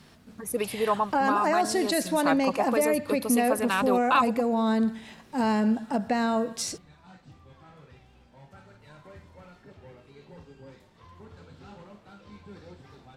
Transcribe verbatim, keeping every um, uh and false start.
Percebi que virou uma, uma um, mania, I also just assim, want to make a very quick note before nada, eu... I go on um, about